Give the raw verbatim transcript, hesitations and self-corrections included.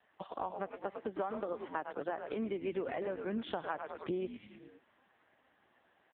auch, auch was, was Besonderes hat oder individuelle Wünsche hat, die